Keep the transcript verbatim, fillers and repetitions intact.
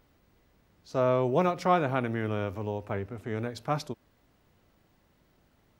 So why not try the Hahnemuhle velour paper for your next pastel?